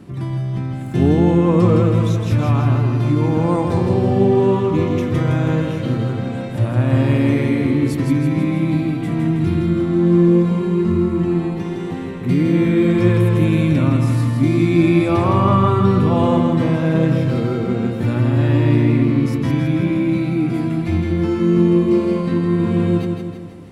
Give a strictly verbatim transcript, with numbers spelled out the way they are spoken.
Fourth child, your holy treasure, thanks be to you, gifting us beyond all measure, thanks be to you.